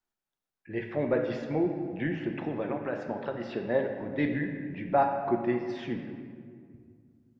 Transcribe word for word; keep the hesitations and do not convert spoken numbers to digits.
Les fonts baptismaux du se trouvent à l'emplacement traditionnel au début du bas-côté sud.